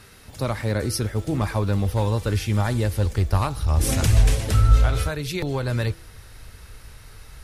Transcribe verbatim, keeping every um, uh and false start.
مقترح رئيس الحكومة حول المفاوضات الاجتماعية في القطاع الخاص. الخارجية والأمريكية